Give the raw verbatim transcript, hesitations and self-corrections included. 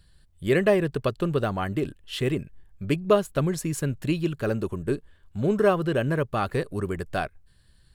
இரண்டாயிரத்து பத்தொன்பதாம் ஆண்டில், Sherin big pass Tamil season த்ரீயில் கலந்து கொண்டு மூன்றாவது ரன்னர் அப் ஆக உருவெடுத்தார்.